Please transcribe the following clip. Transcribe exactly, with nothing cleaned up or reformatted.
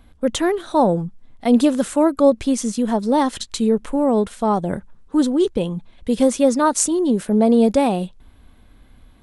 Return home and give the four gold pieces you have left to your poor old father, who is weeping because he has not seen you for many a day.